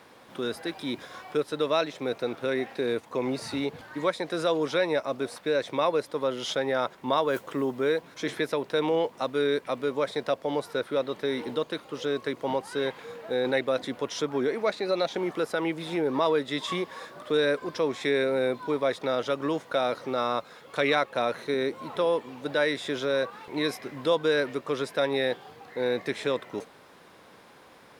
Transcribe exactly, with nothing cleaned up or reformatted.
turystyki. Procedowaliśmy ten projekt w komisji i właśnie te założenia, aby wspierać małe stowarzyszenia, małe kluby, przyświecał temu, aby, aby właśnie ta pomoc trafiła do, tej, do tych, którzy tej pomocy najbardziej potrzebują. I właśnie za naszymi plecami widzimy małe dzieci, które uczą się pływać na żaglówkach, na kajakach i to wydaje się, że jest dobre wykorzystanie tych środków.